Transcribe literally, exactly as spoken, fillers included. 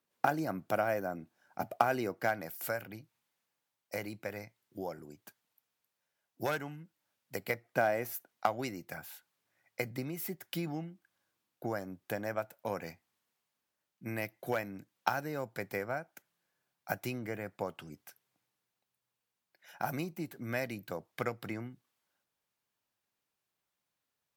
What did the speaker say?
Alian praedan ab alio cane ferri, eripere voluit. Verum decepta est aviditas, et dimisit cibum quem tenebat ore, ne quem adeo petebat attingere potuit. Amitit merito proprium